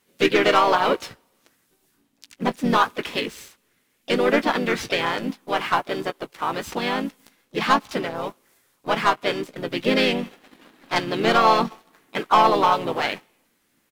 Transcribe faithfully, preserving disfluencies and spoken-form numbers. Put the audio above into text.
figured it all out. That's not the case. In order to understand what happens at the Promised Land, you have to know what happens in the beginning and the middle and all along the way.